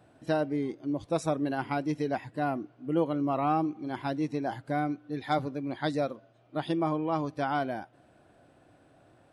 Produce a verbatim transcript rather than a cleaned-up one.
كتاب المختصر من أحاديث الأحكام بلوغ المرام من أحاديث الأحكام للحافظ ابن حجر رحمه الله تعالى.